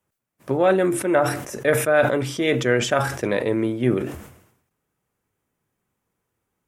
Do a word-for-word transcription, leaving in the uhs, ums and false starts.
Bhuailim fanacht ar feadh an chéadur seachtaine i mí Iúil.